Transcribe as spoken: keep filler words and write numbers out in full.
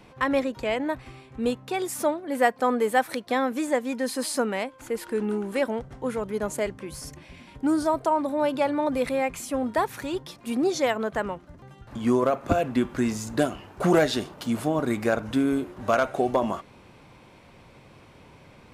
américaine. Mais quelles sont les attentes des Africains vis-à-vis de ce sommet? C'est ce que nous verrons aujourd'hui dans Sahel plus. Nous entendrons également des réactions d'Afrique, du Niger notamment. Il n'y aura pas de présidents courageux qui vont regarder Barack Obama